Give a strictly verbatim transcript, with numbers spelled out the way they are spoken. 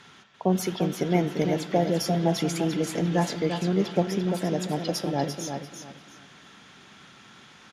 Consiguientemente, las playas son más visibles en las regiones próximas a las manchas solares.